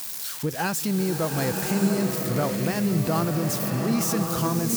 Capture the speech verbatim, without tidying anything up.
with asking me about my opinion about Landon Donovan's recent comments